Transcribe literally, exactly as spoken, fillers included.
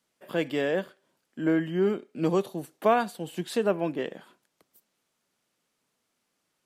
Après-guerre, le lieu ne retrouve pas son succès d'avant-guerre.